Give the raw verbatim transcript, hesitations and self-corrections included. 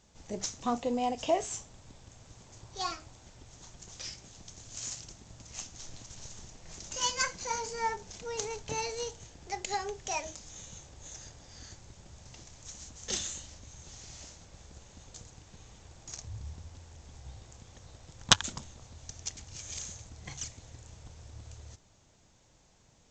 the Pumpkin Man a kiss? Yeah. Take a picture with the pumpkin.